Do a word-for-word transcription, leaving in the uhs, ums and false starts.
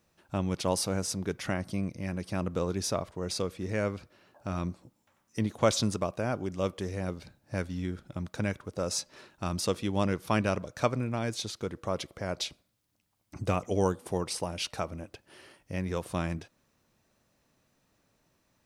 um, which also has some good tracking and accountability software. So if you have um, any questions about that, we'd love to have have you um, connect with us. Um, so if you want to find out about Covenant Eyes, just go to projectpatch.org forward slash covenant, and you'll find